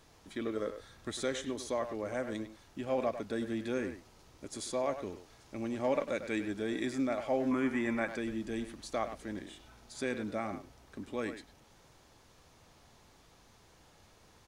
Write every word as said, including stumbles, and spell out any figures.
If you look at the processional cycle we're having, you hold up a D V D. It's a cycle. And when you hold up that D V D, isn't that whole movie in that D V D from start to finish? Said and done. Complete.